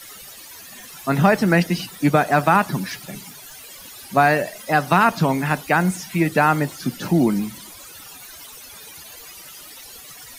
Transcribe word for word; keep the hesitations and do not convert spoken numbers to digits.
Und heute möchte ich über Erwartung sprechen, weil Erwartung hat ganz viel damit zu tun,